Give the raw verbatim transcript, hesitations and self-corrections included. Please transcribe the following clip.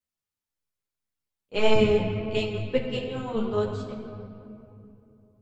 Eh, en un pequeño loche.